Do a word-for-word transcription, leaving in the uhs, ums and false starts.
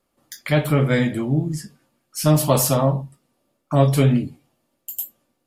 quatre-vingt-douze, cent soixante, Antony